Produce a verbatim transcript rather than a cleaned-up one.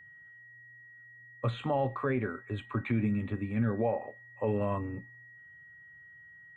A small crater is protruding into the inner wall along